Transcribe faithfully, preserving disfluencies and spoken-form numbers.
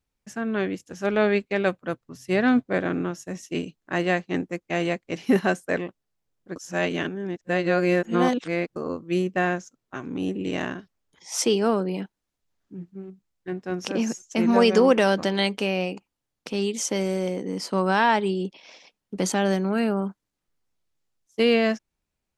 Eso no he visto, solo vi que lo propusieron, pero no sé si haya gente que haya querido hacerlo. Porque, o sea, ya no necesita yo que no, La- que su vida, su familia. Sí, obvio. Ujú. Que es, Entonces, es sí lo muy veo un duro poco. tener que, que irse de, de su hogar y empezar de nuevo. Sí, es.